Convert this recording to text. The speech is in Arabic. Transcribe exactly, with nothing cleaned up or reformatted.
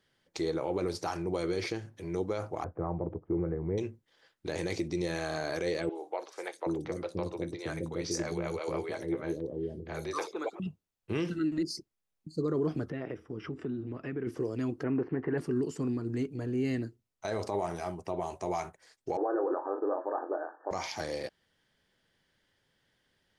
العقبه اللي نزلت على النوبه يا باشا، النوبه، وقعدت معاهم برضو في يوم ولا يومين. لا هناك الدنيا رايقه قوي، وبرضه في هناك برضه الكامبات برضه الدنيا يعني كويسه قوي قوي قوي قوي يعني كمان. يعني دي رحت متاحف. امم انا نفسي نفسي اجرب اروح متاحف واشوف المقابر الفرعونيه والكلام ده. سمعت لها في الاقصر ملي- مليانه. ايوه طبعا يا عم، طبعا طبعا. والله لو لو حضرتك بقى فرح بقى فرح